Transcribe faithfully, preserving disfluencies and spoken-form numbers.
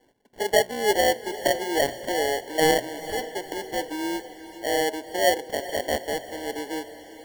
tedabire tuttavia che le ricerche di ricerca